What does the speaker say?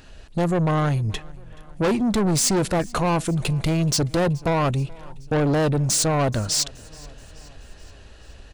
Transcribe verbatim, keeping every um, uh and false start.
Never mind. Wait until we see if that coffin contains a dead body or lead and sawdust.